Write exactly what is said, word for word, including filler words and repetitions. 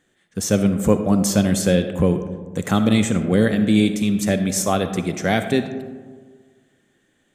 The seven foot one center said, quote, "The combination of where N B A teams had me slotted to get drafted